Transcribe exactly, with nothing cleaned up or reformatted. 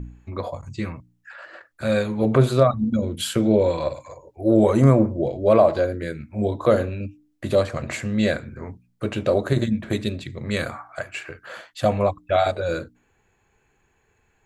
一个环境了。呃，我不知道你有没有吃过，我因为我我老家那边，我个人比较喜欢吃面，我不知道我可以给你推荐几个面啊来吃，像我们老家的。